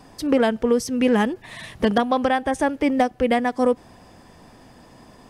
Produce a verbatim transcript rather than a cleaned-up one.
sembilan puluh sembilan tentang pemberantasan tindak pidana korupsi